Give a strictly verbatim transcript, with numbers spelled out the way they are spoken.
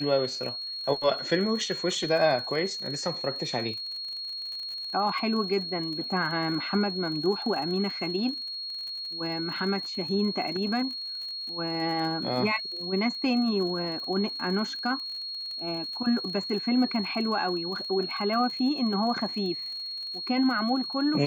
حلو أوي الصراحة. هو فيلم وش في وش ده كويس، أنا لسه ما اتفرجتش عليه. اه حلو جدا، بتاع محمد ممدوح وأمينة خليل ومحمد شاهين تقريبا، اه ويعني وناس تاني وأنوشكا. آه، كل بس الفيلم كان حلو قوي، وخ- والحلاوة فيه ان هو خفيف، وكان معمول كله في